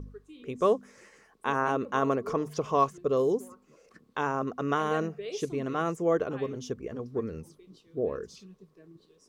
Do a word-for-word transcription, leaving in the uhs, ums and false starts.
people. Um, and when it comes to hospitals, um, a man should be in a man's ward and a woman should be in a woman's ward.